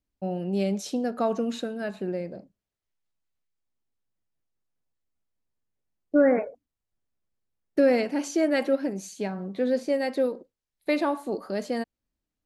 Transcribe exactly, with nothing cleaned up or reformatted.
嗯，年轻的高中生啊之类的。对，对，它现在就很香，就是现在就非常符合现在。